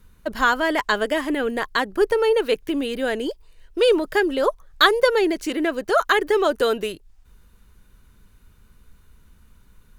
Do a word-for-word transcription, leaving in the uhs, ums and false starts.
భావాల అవగాహన ఉన్న అద్భుతమైన వ్యక్తి మీరు అని మీ ముఖంలో అందమైన చిరునవ్వుతో అర్థమవుతోంది.